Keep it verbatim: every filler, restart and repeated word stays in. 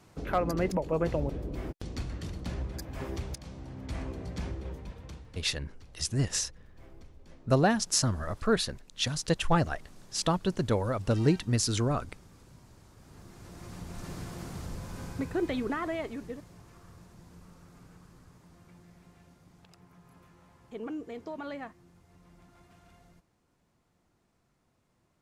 เข้ามันไม่บอกว่าไม่ตรงis this. The last summer, a person, just at twilight, stopped at the door of the late Missus Rugg. ไม่ขึ้นแต่อยู่หน้าเลยอ่ะหยุดเห็นมันเห็นตัวมันเลยค่ะ